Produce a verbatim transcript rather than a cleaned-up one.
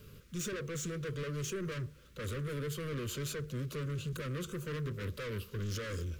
Dice la presidenta Claudia Sheinbaum, tras el regreso de los seis activistas mexicanos que fueron deportados por Israel.